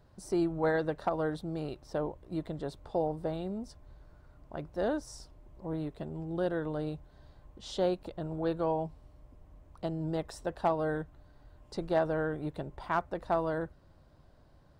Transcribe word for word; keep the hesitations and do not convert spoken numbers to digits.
see where the colors meet. So you can just pull veins like this, or you can literally shake and wiggle and mix the color together. You can pat the color.